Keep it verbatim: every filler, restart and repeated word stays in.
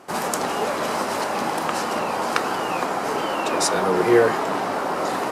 Toss that over here.